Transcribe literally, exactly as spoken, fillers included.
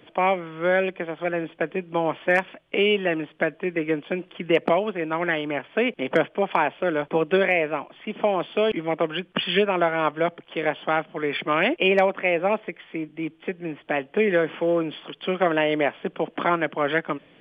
Sports veulent que ce soit la municipalité de Bon-Cerf et la municipalité d'Higginson qui déposent et non la M R C. Mais ils peuvent pas faire ça là, pour deux raisons. S'ils font ça, ils vont être obligés de piger dans leur enveloppe qu'ils reçoivent pour les chemins. Et l'autre raison, c'est que c'est des petites municipalités. Là, il faut une structure comme la M R C pour prendre un projet comme